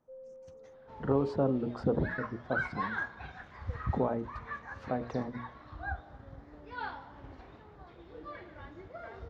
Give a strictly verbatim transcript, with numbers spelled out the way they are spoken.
Rosa looks up for the first time, quite frightened.